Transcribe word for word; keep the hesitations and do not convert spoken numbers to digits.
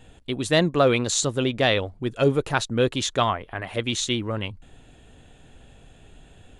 It was then blowing a southerly gale with overcast murky sky and a heavy sea running.